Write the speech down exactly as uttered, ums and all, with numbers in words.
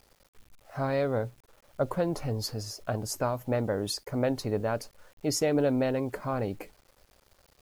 However, acquaintances and staff members commented that he seemed melancholic.